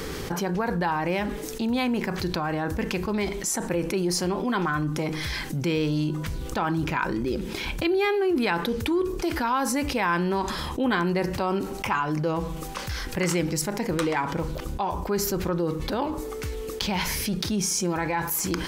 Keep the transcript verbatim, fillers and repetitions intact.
a guardare i miei make up tutorial, perché come saprete io sono un amante dei toni caldi e mi hanno inviato tutte cose che hanno un undertone caldo. Per esempio, aspetta che ve le apro, ho questo prodotto che è fichissimo ragazzi,